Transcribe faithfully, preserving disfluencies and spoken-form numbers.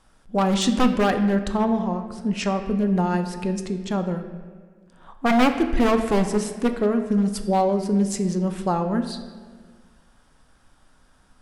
Why should they brighten their tomahawks and sharpen their knives against each other? Are not the pale faces thicker than the swallows in the season of flowers?